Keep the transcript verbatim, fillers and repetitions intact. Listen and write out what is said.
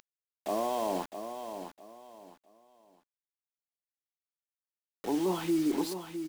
آه آه آه آه والله والله